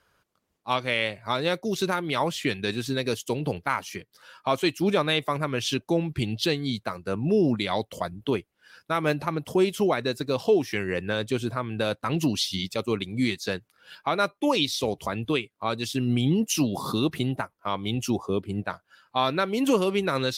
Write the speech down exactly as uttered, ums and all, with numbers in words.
OK， 好，因为故事它描选的就是那个总统大选，好，所以主角那一方他们是公平正义党的幕僚团队，那么他们推出来的这个候选人呢，就是他们的党主席叫做林月珍。好，那对手团队啊，就是民主和平党啊，民主和平党啊，那民主和平党呢